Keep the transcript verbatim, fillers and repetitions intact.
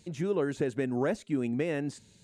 Jewelers has been rescuing men